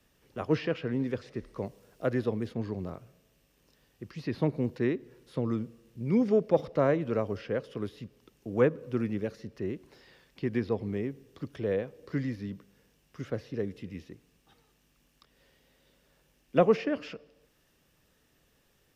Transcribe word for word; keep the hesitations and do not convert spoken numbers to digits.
La recherche à l'université de Caen a désormais son journal. Et puis c'est sans compter, sans le nouveau portail de la recherche sur le site web de l'université, qui est désormais plus clair, plus lisible, plus facile à utiliser. La recherche